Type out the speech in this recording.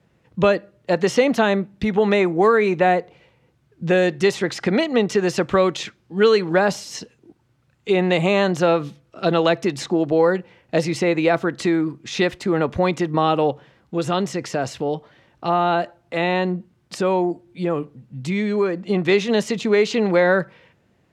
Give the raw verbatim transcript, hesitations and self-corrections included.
But at the same time, people may worry that the district's commitment to this approach really rests in the hands of an elected school board. As you say, the effort to shift to an appointed model was unsuccessful. Uh, and so, you know, do you envision a situation where